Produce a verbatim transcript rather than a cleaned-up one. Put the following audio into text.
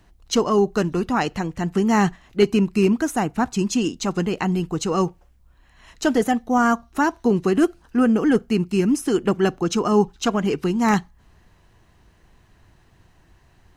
Châu Âu cần đối thoại thẳng thắn với Nga để tìm kiếm các giải pháp chính trị cho vấn đề an ninh của châu Âu. Trong thời gian qua, Pháp cùng với Đức luôn nỗ lực tìm kiếm sự độc lập của châu Âu trong quan hệ với Nga.